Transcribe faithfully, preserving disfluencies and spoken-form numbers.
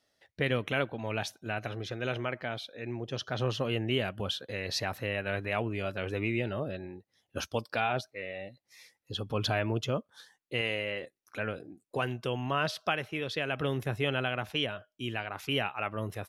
Pero claro, como las, la transmisión de las marcas en muchos casos hoy en día pues eh, se hace a través de audio, a través de vídeo, ¿no? En los podcasts, eh, eso Paul sabe mucho. Eh, claro, cuanto más parecido sea la pronunciación a la grafía y la grafía a la pronunciación